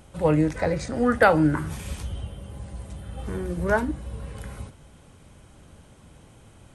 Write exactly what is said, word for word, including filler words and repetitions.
Bollywood collection उल्टा उन्ना घुरान